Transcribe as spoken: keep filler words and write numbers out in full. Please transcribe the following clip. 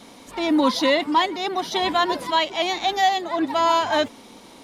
Demoschild. Mein Demoschild war mit zwei Engeln und war äh,